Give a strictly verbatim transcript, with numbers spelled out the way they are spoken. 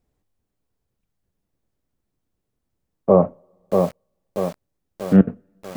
اه اه اه. مم.